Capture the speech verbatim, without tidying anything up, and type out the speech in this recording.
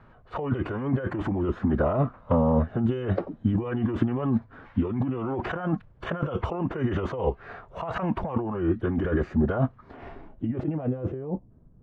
서울대 경영대학 교수 모셨습니다. 어, 현재 이관희 교수님은 연구원으로 캐나, 캐나다 토론토에 계셔서 화상통화로 오늘 연기하겠습니다. 이 교수님 안녕하세요.